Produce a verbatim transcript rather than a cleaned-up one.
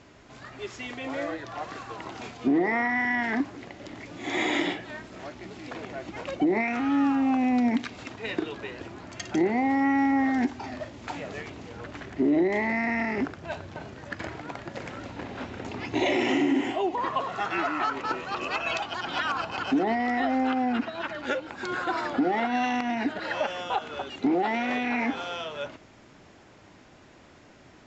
You see me, Mary? Yeah. Yeah. Pet a little bit. Yeah. Yeah, there you go. Yeah. Oh. Yeah. Yeah. Yeah.